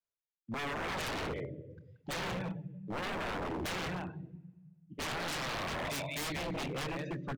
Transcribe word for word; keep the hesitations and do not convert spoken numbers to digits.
Where are we? Yeah, where are we? Yeah. Yeah, even the edited for